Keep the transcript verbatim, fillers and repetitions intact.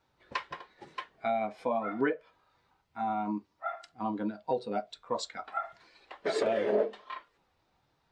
uh, file rip, um, and I'm going to alter that to crosscut. So